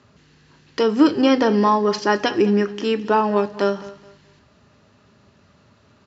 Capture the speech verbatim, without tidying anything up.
the roads near the mall were flooded with milky brown water